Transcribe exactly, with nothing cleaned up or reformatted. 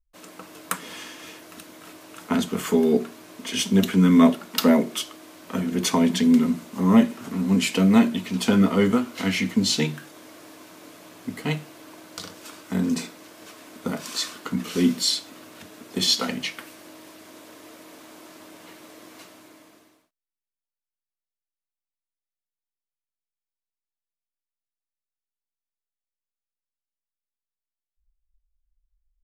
as before, just nipping them up without over tightening them. Alright, and once you've done that, you can turn that over, as you can see. Okay, and that completes this stage.